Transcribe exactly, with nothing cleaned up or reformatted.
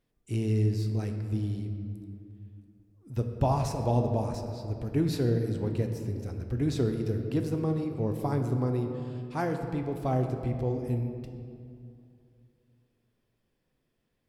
is like the the boss of all the bosses. The producer is what gets things done. The producer either gives the money or finds the money, hires the people, fires the people, and